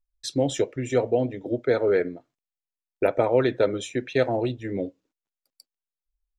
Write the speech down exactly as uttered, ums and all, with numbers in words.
sur plusieurs bancs du groupe R E M. La parole est à Monsieur Pierre-Henri Dumont.